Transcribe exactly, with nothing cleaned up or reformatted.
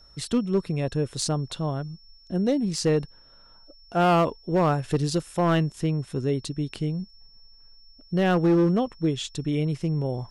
He stood looking at her for some time, and then he said, Ah, wife, it is a fine thing for thee to be king. Now we will not wish to be anything more.